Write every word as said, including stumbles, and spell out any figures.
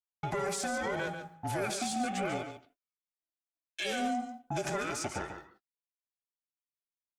Barcelona versus Madrid in the Classico.